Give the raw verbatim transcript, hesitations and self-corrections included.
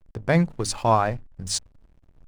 The bank was high and